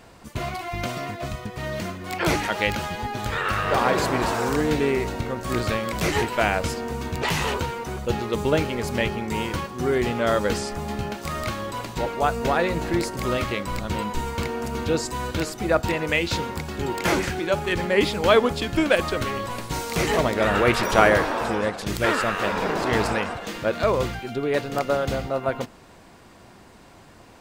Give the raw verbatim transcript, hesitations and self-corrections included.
Okay. The high speed is really confusing, really fast. The, the, the blinking is making me really nervous. Why, why increase the blinking? I mean, just just speed up the animation. Dude, please speed up the animation. Why would you do that to me? Oh my god, I'm way too tired to actually play something seriously. But oh, do we get another another?